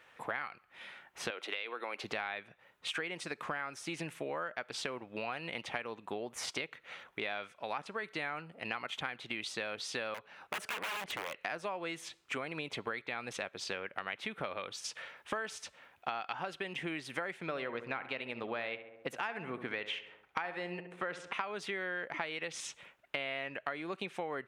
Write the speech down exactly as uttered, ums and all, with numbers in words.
Crown. So today we're going to dive straight into The Crown Season four, Episode one, entitled Gold Stick. We have a lot to break down and not much time to do so, so let's get right into it. As always, joining me to break down this episode are my two co-hosts. First, uh, a husband who's very familiar with not getting in the way. It's Ivan Vukovic. Ivan, first, how was your hiatus, and are you looking forward